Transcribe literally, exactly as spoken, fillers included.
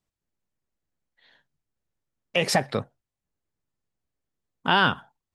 Exacto. Ah.